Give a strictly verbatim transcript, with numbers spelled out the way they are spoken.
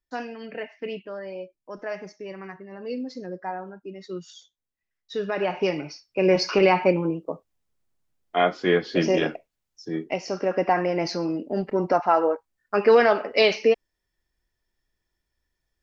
son un refrito de otra vez Spider-Man haciendo lo mismo, sino que cada uno tiene sus, sus variaciones que, les, que le hacen único. Así es, sí, bien. Sí. Eso creo que también es un, un punto a favor. Aunque bueno, eh,